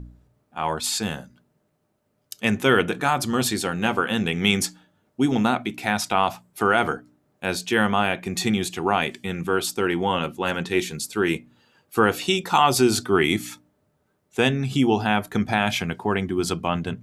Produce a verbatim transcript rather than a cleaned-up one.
our sin. And third, that God's mercies are never-ending means we will not be cast off forever, as Jeremiah continues to write in verse thirty-one of Lamentations three, "For if he causes grief, then he will have compassion according to his abundant